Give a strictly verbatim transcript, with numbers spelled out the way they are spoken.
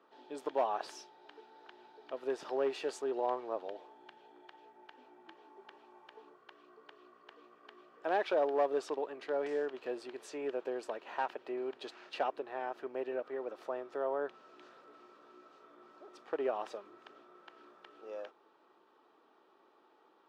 is the boss of this hellaciously long level. And actually I love this little intro here because you can see that there's like half a dude just chopped in half who made it up here with a flamethrower. It's pretty awesome. Yeah.